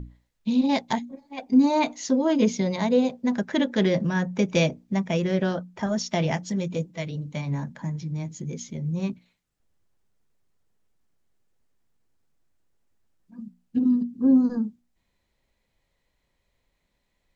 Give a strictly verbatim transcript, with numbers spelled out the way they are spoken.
えー、あれね、すごいですよね。あれ、なんかくるくる回ってて、なんかいろいろ倒したり集めてったりみたいな感じのやつですよね。うん、うん、